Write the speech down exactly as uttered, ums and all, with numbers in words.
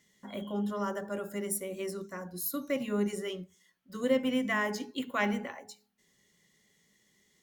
É controlada para oferecer resultados superiores em durabilidade e qualidade.